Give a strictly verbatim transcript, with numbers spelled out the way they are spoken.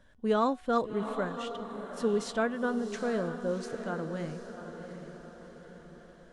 We all felt refreshed, so we started on the trail of those that got away.